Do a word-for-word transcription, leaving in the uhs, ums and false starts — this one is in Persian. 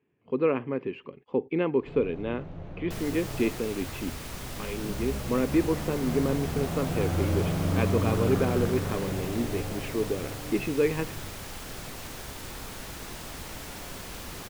خدا رحمتش کنه. خب اینم بوکسوره نه؟ کریس میگه جیسون ریچی. این میگه مربی بوکسم میگه من میتونستم حرفه‌ای بشم. قد و قواره به علاوه توانایی ذهنیش رو دارم. یه چیزایی هست